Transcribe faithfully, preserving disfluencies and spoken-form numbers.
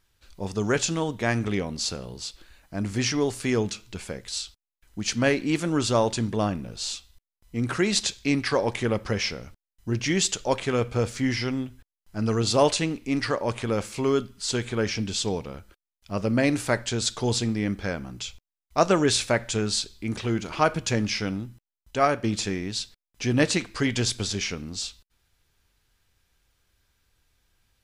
of the retinal ganglion cells and visual field defects, which may even result in blindness. Increased intraocular pressure, reduced ocular perfusion, and the resulting intraocular fluid circulation disorder are the main factors causing the impairment. Other risk factors include hypertension, diabetes, genetic predispositions,